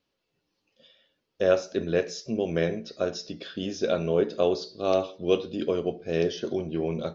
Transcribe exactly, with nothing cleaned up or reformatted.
Erst im letzten Moment, als die Krise erneut ausbrach, wurde die Europäische Union aktiv.